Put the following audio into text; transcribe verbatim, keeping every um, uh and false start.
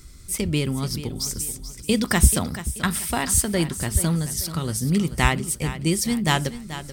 receberam as bolsas. Educação. A farsa da educação nas escolas militares é desvendada